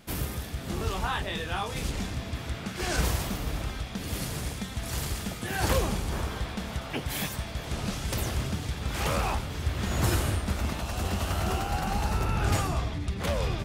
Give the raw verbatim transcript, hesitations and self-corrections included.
A little hot-headed, are we?